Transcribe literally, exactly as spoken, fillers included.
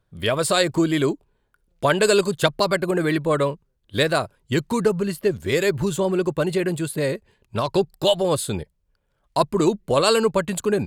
వ్యవసాయ కూలీలు పండగలకు చెప్పాపెట్టకుండా వెళ్లిపోవడం లేదా ఎక్కువ డబ్బులిస్తే వేరే భూస్వాములకు పని చెయ్యడం చూస్తే నాకు కోపం వస్తుంది. అప్పుడు పొలాలను పట్టించుకునే